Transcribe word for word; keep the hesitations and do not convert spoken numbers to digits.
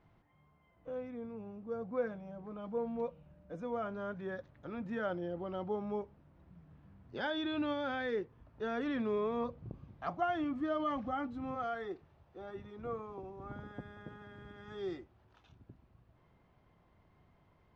Iri nu gwa gwa ni ebona bommo ese wanya de anu dia ni ebona bommo ya iri nu ai ya iri nu akwa invie wa kwantumo ai ya iri nu ai